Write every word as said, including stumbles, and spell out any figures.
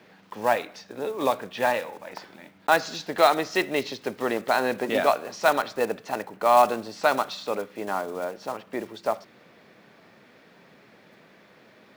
great. It looked like a jail, basically. It's just a, I mean, Sydney's just a brilliant place. But yeah. You've got so much there, the botanical gardens, there's so much sort of, you know, uh, so much beautiful stuff.